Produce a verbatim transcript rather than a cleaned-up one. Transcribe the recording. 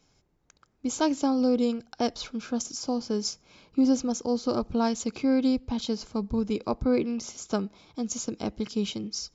Besides downloading apps from trusted sources, users must also apply security patches for both the operating system and system applications.